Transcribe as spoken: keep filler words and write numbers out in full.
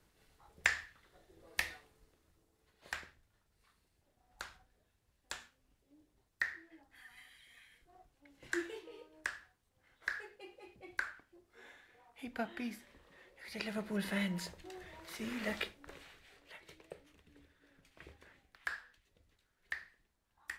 Hey puppies, look at the Liverpool fans. See, look.